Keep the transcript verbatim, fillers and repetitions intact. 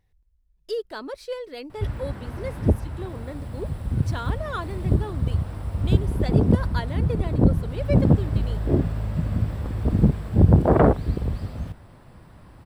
ఈ commercial rental ఓ business డిస్ట్రిక్ట్లో ఉన్నందుకు చాలా ఆనందంగా ఉంది. నేను సరిగ్గా అలాంటి దాని కోసమే వెతుకుతుంటిని.